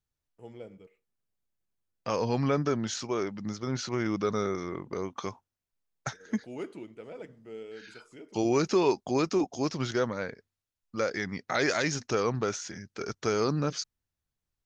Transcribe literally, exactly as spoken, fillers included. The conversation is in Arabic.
هوملاندر. اه هوملاندر مش سوبر بالنسبة لي، مش سوبر هيرو ده، انا بكرهه. قوته، انت مالك ب- بشخصيته هو؟ قوته قوته قوته مش جاية معايا. لا يعني عاي... عايز الطيران، بس يعني الط- الطيران نفسه